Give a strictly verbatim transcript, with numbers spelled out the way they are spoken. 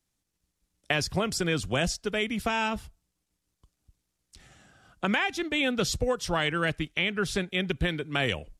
as Clemson is west of eighty-five. Imagine being the sports writer at the Anderson Independent Mail.